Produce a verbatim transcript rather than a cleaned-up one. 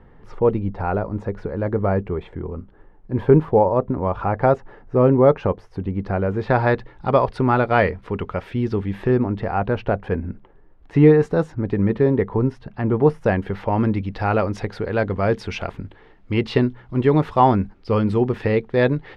vor digitaler und sexueller Gewalt durchführen. In fünf Vororten Oaxacas sollen Workshops zu digitaler Sicherheit, aber auch zu Malerei, Fotografie sowie Film und Theater stattfinden. Ziel ist es, mit den Mitteln der Kunst ein Bewusstsein für Formen digitaler und sexueller Gewalt zu schaffen. Mädchen und junge Frauen sollen so befähigt werden,